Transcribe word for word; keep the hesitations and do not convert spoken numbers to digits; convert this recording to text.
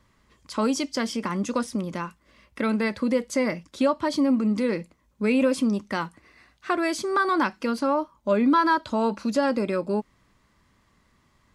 저희 집 자식 안 죽었습니다. 그런데 도대체 기업하시는 분들 왜 이러십니까? 하루에 십만 원 아껴서 얼마나 더 부자 되려고